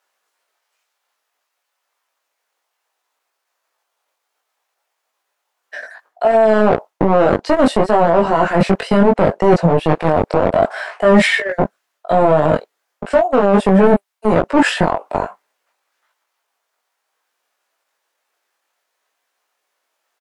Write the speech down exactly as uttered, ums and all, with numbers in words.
呃，我这个学校的话还是偏本地同学比较多的，但是呃，中国学生也不少吧。